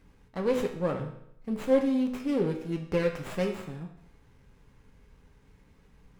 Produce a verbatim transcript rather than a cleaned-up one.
I wish it were, and so do you too, if you'd dare to say so.